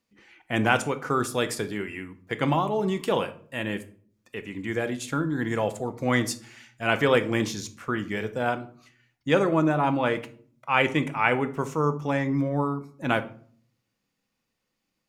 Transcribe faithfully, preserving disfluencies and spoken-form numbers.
And that's what Curse likes to do. You pick a model and you kill it. And if if you can do that each turn, you're going to get all four points. And I feel like Lynch is pretty good at that. The other one that I'm like, I think I would prefer playing more, and I